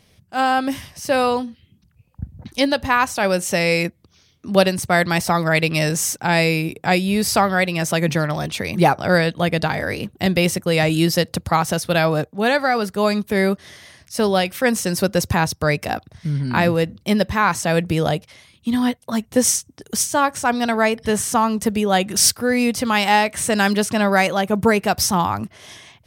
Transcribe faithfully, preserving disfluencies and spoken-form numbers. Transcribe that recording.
Um, so in the past, I would say what inspired my songwriting is I, I use songwriting as like a journal entry, yeah, or a, like a diary. And basically I use it to process what I w- whatever I was going through. So like, for instance, with this past breakup, mm-hmm. I would, in the past, I would be like, you know what, like this sucks. I'm going to write this song to be like, screw you to my ex. And I'm just going to write like a breakup song.